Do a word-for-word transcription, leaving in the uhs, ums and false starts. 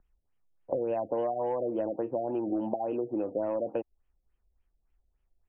eh, a toda hora, ya no pensaba en ningún baile, sino que ahora